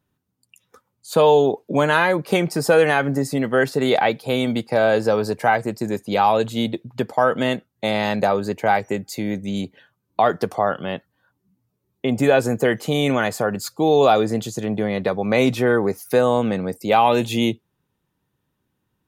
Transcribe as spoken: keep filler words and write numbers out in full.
So when I came to Southern Adventist University, I came because I was attracted to the theology d- department and I was attracted to the art department. In two thousand thirteen, when I started school, I was interested in doing a double major with film and with theology.